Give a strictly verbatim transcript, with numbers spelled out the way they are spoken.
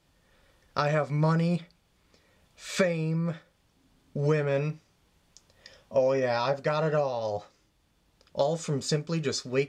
I have money, fame, women. Oh yeah, I've got it all. All from simply just waking